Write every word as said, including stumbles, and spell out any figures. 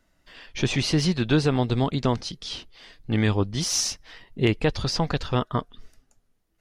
Je suis saisi de deux amendements identiques, numéros dix et quatre cent quatre-vingt-un.